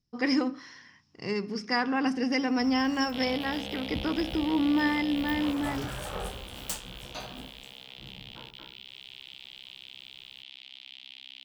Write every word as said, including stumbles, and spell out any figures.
Creo, eh, buscarlo a las tres de la mañana, velas, creo que todo estuvo mal, mal, mal.